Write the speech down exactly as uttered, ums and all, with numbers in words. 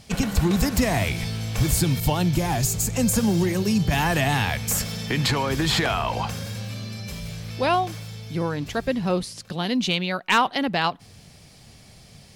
Make it through the day with some fun guests and some really bad ads. Enjoy the show. Well, your intrepid hosts, Glenn and Jamie, are out and about